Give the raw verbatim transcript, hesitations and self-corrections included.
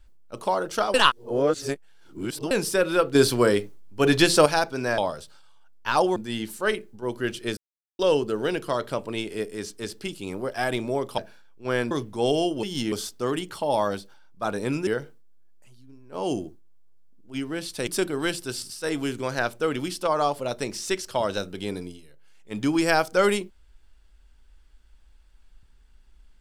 a car to travel. We didn't set it up this way, but it just so happened that ours, our the freight brokerage is low. The rent-a-car company is, is is peaking, and we're adding more cars. When our goal was thirty cars by the end of the year, and you know, we risk take took a risk to say we was gonna have thirty. We start off with I think six cars at the beginning of the year, and do we have thirty?